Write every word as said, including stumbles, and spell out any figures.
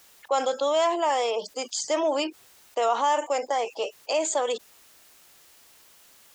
cuando tú veas la de Stitch the Movie, te vas a dar cuenta de que esa original